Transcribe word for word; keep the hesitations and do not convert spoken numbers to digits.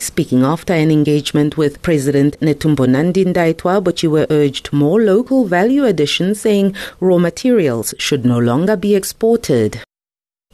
Speaking after an engagement with President Netumbo Nandi Ndaitwah, Botjiwa urged more local value addition, saying raw materials should no longer be exported.